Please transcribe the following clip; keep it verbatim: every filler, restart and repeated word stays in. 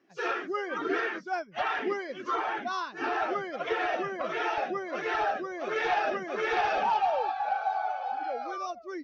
win, seven, win, nine, win, win, win, win, win, win. Here we go, win on three.